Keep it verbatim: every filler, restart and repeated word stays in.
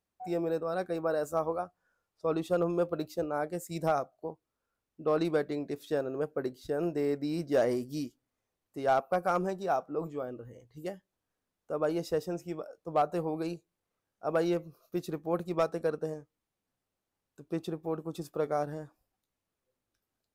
है मेरे द्वारा, कई बार ऐसा होगा सॉल्यूशन में प्रेडिक्शन ना आके सीधा आपको डॉली बैटिंग टिप्स चैनल में प्रेडिक्शन दे दी जाएगी। तो ये आपका काम है कि आप लोग ज्वाइन रहें, ठीक है। तो अब आइए सेशंस की तो बातें हो गई, अब आइए पिच रिपोर्ट की बातें करते हैं। तो पिच रिपोर्ट कुछ इस प्रकार है।